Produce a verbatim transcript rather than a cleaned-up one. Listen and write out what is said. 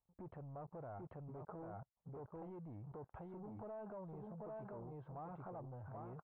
बिथोनमाफोरा बेखौ दबथायोदि सुबुंफोरा गावनि सम्पथिखौ मा खालामनो हायो